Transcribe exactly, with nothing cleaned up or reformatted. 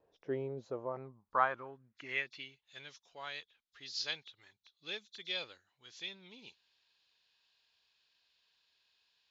Streams of unbridled gaiety and of quiet presentiment live together within me.